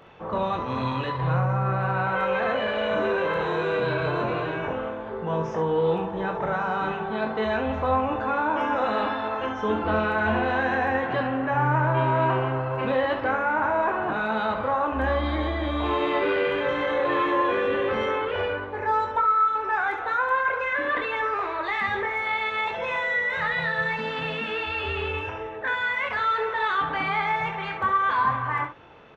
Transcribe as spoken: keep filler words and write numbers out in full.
con thang mongสูงพยาปราณพยาเตียงสองข้าสุขตาจันดาเมตตาพร้อมในรูปมองโดยตาญาเรียงและเมตญาไอ้อ่อนตราเปรีบาท